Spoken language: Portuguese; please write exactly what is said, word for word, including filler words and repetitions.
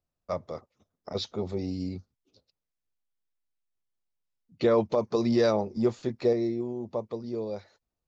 Papa. Acho que eu vi que é o Papa Leão e eu fiquei o Papa Leoa.